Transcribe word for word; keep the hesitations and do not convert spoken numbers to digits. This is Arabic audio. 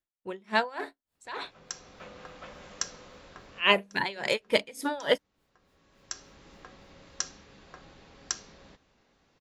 والهوا، صح؟ عارفة، أيوة، إيه ك- اسمه